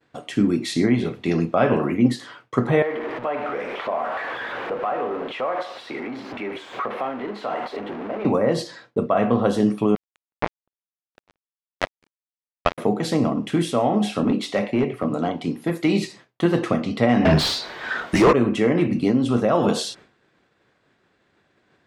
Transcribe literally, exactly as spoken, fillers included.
a two-week series of daily Bible readings prepared by Greg Clark. The Bible in the Charts series gives profound insights into the many ways the Bible has influenced, focusing on two songs from each decade from the nineteen fifties to the twenty tens. The audio journey begins with Elvis.